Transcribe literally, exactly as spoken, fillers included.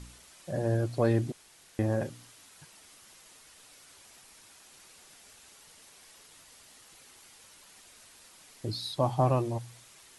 آه طيب. آه الصحراء